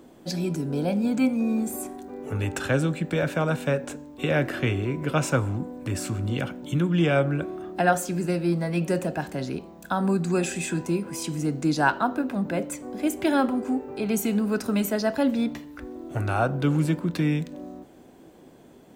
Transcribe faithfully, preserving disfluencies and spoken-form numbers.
de Mélanie et Denis. On est très occupés à faire la fête et à créer, grâce à vous, des souvenirs inoubliables. Alors si vous avez une anecdote à partager, un mot doux à chuchoter ou si vous êtes déjà un peu pompette, respirez un bon coup et laissez-nous votre message après le bip. On a hâte de vous écouter.